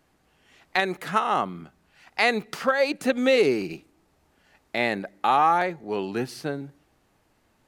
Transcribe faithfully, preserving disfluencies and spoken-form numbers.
and come and pray to me, and I will listen